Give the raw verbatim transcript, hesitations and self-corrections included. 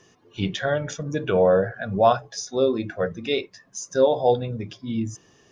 He turned from the door and walked slowly toward the gate, still holding the keys.